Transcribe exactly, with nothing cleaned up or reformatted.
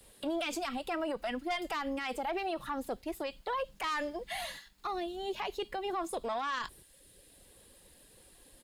นี่ไงฉันอยากให้แกมาอยู่เป็นเพื่อนกันไงจะได้ไม่มีความสุขที่สวิตด้วยกันโอ้ยแค่คิดก็มีความสุขแล้วอะ